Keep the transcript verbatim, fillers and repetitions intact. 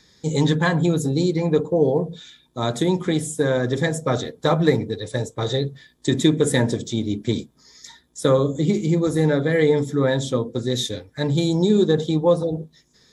In Japan, he was leading the call uh, to increase the uh, defense budget, doubling the defense budget to two percent of G D P. So he, he was in a very influential position, and he knew that he wasn't